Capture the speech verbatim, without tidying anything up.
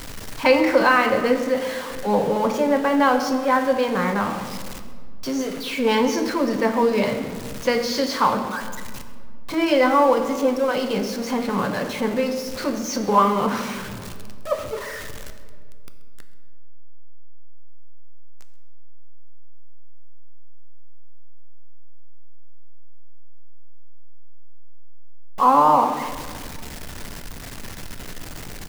很可爱的。但是我我现在搬到新家这边来了，就是全是兔子在后院在吃草。对，然后我之前种了一点蔬菜什么的，全被兔子吃光了。哦，